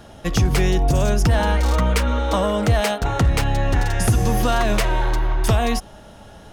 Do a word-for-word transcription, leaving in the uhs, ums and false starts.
Çöpe tozga, oh yeah, superfire, twice.